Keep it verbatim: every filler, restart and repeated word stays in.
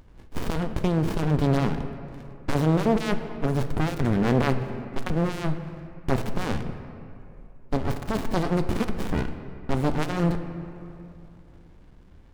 nineteen seventy-nine, as a member of the Brethren and a Admiral of Time, and assisted in the capture of the island